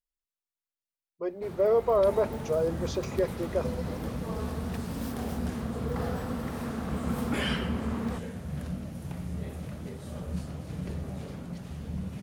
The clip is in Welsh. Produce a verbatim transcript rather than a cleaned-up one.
Mae nifer o barametrau yn gysylltiedig â